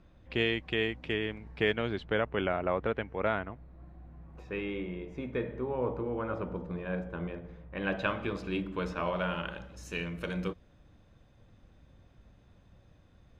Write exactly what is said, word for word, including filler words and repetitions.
qué, qué, qué, qué nos espera pues la, la otra temporada, ¿no? Sí, sí, te, tuvo, tuvo buenas oportunidades también. En la Champions League, pues ahora se enfrentó